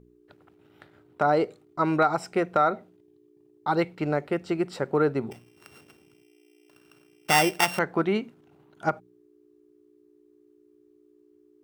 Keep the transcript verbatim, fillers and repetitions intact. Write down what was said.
তাই আমরা আজকে তার আরেকটি নাকে চিকিৎসা করে দিব। তাই আশা করি